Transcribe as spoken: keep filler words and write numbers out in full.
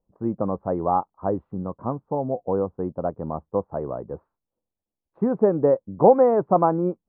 ツイートの際は配信の感想もお寄せいただけますと幸いです。抽選でごめいさまに